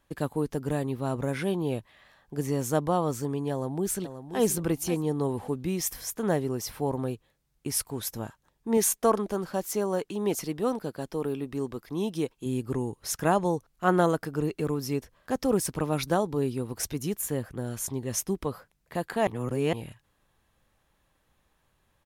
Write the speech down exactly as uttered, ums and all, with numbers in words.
и какой-то грани воображения, где забава заменяла мысль, а изобретение новых убийств становилось формой искусства. Мисс Торнтон хотела иметь ребенка, который любил бы книги и игру Scrabble, аналог игры эрудит, который сопровождал бы ее в экспедициях на снегоступах. Какая урение!